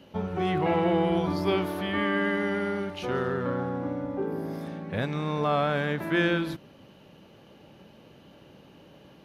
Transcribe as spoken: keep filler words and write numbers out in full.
Beholds the future, and life is